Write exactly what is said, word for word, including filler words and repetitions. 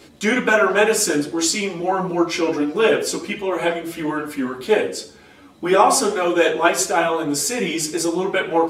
Due to better medicines, we're seeing more and more children live, so people are having fewer and fewer kids. We also know that lifestyle in the cities is a little bit more